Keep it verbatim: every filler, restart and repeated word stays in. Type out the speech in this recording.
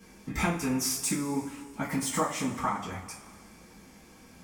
repentance to a construction project.